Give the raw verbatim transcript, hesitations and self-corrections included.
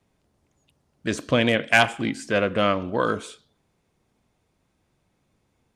There's plenty of athletes that have done worse